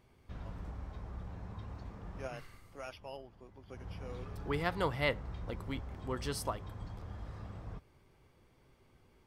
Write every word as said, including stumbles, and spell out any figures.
Yeah, thrash ball looks like a chode. We have no head. Like we we're just like